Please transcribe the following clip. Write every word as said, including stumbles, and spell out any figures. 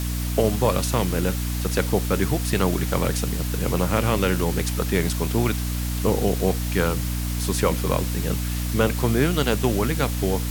om bara samhället så att säga kopplade ihop sina olika verksamheter. Jag menar, här handlar det då om exploateringskontoret och, och, och eh, socialförvaltningen. Men kommunerna är dåliga på